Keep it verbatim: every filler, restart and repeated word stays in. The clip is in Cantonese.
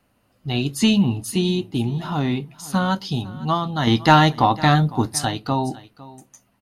你知唔知點去沙田安麗街嗰間缽仔糕